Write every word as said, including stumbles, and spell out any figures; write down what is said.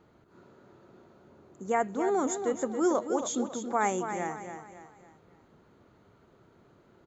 Я думаю что это было очень тупая игра.